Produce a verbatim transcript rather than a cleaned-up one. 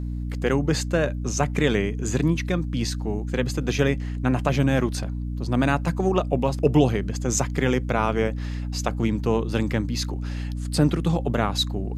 kterou byste zakryli zrníčkem písku, které byste drželi na natažené ruce. To znamená, takovouhle oblast oblohy byste zakryli právě s takovýmto zrnkem písku. V centru toho obrázku